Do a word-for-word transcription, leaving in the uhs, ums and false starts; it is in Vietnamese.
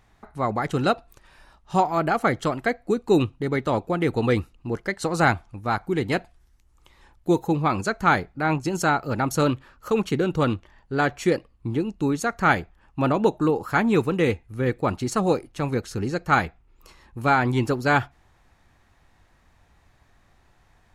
vào bãi chôn lấp. Họ đã phải chọn cách cuối cùng để bày tỏ quan điểm của mình một cách rõ ràng và quyết liệt nhất. Cuộc khủng hoảng rác thải đang diễn ra ở Nam Sơn không chỉ đơn thuần là chuyện những túi rác thải, mà nó bộc lộ khá nhiều vấn đề về quản trị xã hội trong việc xử lý rác thải. Và nhìn rộng ra,